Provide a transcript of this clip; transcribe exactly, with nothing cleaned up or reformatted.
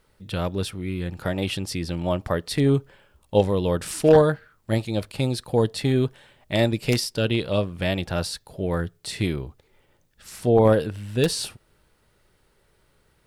Jobless Reincarnation Season one, Part two, Overlord four, Ranking of Kings Core two, and the case study of Vanitas Core two. For this